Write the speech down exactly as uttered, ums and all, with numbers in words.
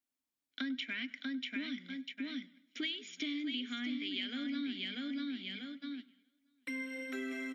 On track, on track, one, on track. One. Please stand Please behind stand the yellow line, the yellow line, yellow line.